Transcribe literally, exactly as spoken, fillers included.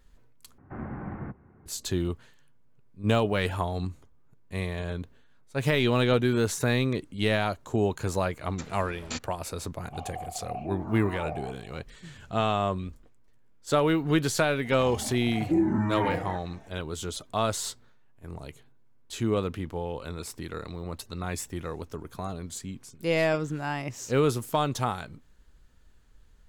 It's to No Way Home, and it's like, hey, you want to go do this thing? Yeah, cool, because like I'm already in the process of buying the ticket, so we're, we were gonna do it anyway. Um, so we we decided to go see No Way Home, and it was just us and like two other people in this theater, and we went to the nice theater with the reclining seats. Yeah, it was nice. It was a fun time.